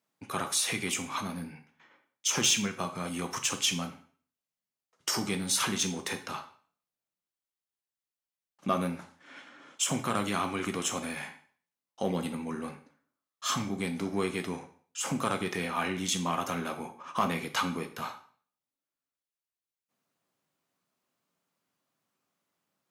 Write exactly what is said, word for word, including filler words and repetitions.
손가락 세 개 중 하나는 철심을 박아 이어 붙였지만 두 개는 살리지 못했다. 나는 손가락이 아물기도 전에 어머니는 물론 한국의 누구에게도 손가락에 대해 알리지 말아달라고 아내에게 당부했다.